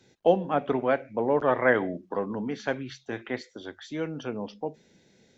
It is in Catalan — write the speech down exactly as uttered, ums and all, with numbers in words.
Hom ha trobat valor arreu, però només s'ha vist aquestes accions en els pobles.